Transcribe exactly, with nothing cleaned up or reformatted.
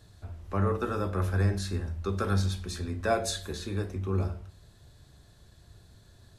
Per ordre de preferència, totes les especialitats que siga titular.